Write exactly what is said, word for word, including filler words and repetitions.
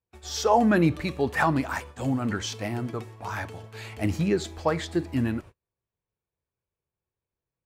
So many people tell me I don't understand the Bible, and He has placed it in an